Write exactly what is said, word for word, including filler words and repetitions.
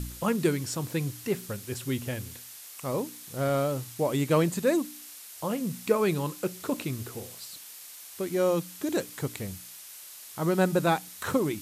I'm doing something different this weekend. Oh? Uh, what are you going to do? I'm going on a cooking course. But you're good at cooking. I remember that curry